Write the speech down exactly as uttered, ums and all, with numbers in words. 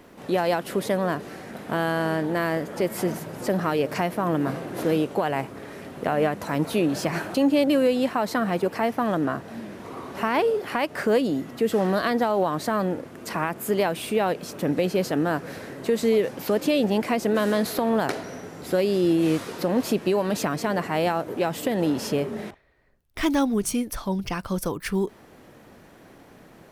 要要出生了，呃，那这次正好也开放了嘛，所以过来要要团聚一下。今天六月一号上海就开放了嘛，还还可以，就是我们按照网上查资料需要准备些什么，就是昨天已经开始慢慢松了，所以总体比我们想象的还要要顺利一些。看到母亲从闸口走出，